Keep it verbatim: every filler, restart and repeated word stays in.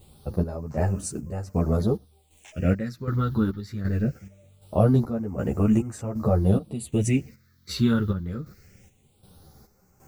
तपाईलाई अब ड्यास ड्यासबोर्डमा जाउँ र ड्यासबोर्डमा गएपछि यहाँनिर अर्निङ गर्ने भनेको लिङ्क सर्ट गर्ने हो, त्यसपछि सेयर गर्ने हो।